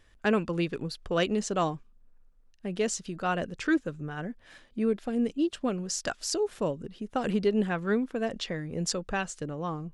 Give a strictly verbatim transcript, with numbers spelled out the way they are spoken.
I don't believe it was politeness at all. I guess if you got at the truth of the matter, you would find that each one was stuffed so full that he thought he didn't have room for that cherry, and so passed it along.